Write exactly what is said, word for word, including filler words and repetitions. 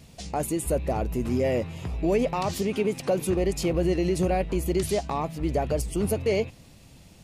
आशीष सत्यार्थी जी है। वही आप सभी के बीच कल सुबह छह बजे रिलीज हो रहा है टी सीरीज से, आप सभी जाकर सुन सकते हैं।